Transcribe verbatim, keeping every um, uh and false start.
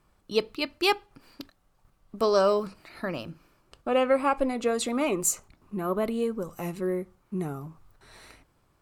Yep, yep, yep. Below her name. Whatever happened to Joe's remains? Nobody will ever know.